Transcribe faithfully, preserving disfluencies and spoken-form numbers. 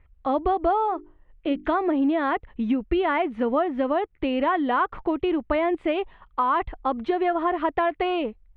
अबब! एका महिन्यात U P I जवळजवळ तेरा लाख कोटी रुपयांचे आठ अब्ज व्यवहार हाताळते.